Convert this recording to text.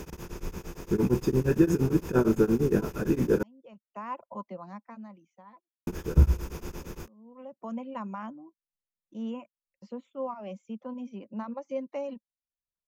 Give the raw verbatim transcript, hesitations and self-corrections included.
uyu mukinnyi yageze muri Tanzania ariga inyectar o te van a canalizar. Tú le pones la mano y eso es suavecito, ni si, nada más sientes el